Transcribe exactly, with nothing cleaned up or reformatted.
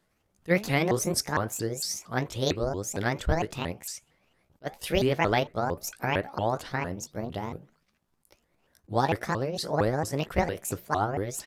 There are candles and sconces on tables and on toilet tanks, but three of our light bulbs are at all times burned out. Watercolors, oils, and acrylics of flowers